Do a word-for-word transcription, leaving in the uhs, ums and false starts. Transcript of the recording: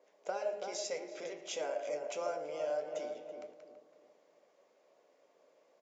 Tan kisek Philipcha and Chuan Mia T.